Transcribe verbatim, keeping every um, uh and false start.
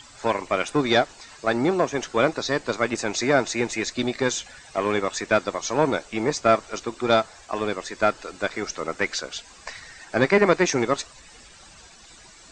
Forn per estudiar, l'any mil nou-cents quaranta-set es va llicenciar en Ciències Químiques a la Universitat de Barcelona i més tard es doctorà a la Universitat de Houston, a Texas. En aquella mateixa universitat